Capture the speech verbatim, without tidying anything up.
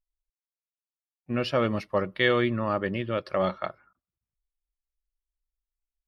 No sabemos por qué hoy no ha venido a trabajar.